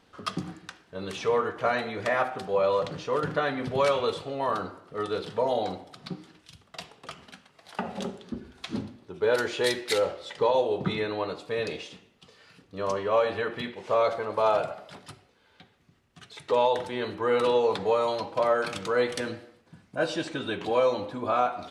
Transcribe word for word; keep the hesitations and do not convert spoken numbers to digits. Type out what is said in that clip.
And the shorter time you have to boil it, the shorter time you boil this horn, or this bone, the better shape the skull will be in when it's finished. You know, you always hear people talking about skulls being brittle and boiling apart and breaking. That's just because they boil them too hot and